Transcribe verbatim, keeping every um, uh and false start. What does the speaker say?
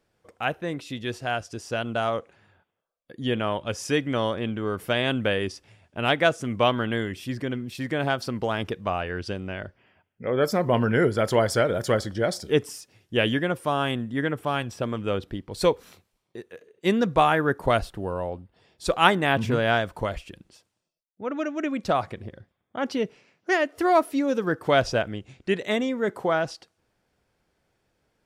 I think she just has to send out, you know, a signal into her fan base. And I got some bummer news. She's gonna she's gonna have some blanket buyers in there. No, that's not bummer news. That's why I said it. That's why I suggested. It's yeah. You're gonna find you're gonna find some of those people. So in the buy request world, so I naturally mm-hmm. I have questions. What what what are we talking here? Why don't you yeah, throw a few of the requests at me? Did any request